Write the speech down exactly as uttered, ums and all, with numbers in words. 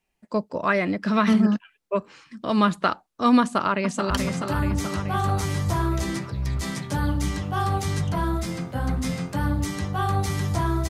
koko ajan, joka vähentää mm-hmm. omasta, omassa arjessa, arjessa, arjessa, arjessa.